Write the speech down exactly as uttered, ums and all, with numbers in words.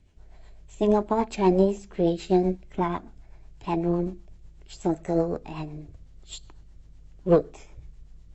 Singapore Chinese Creation Club, Canon Circle and Road.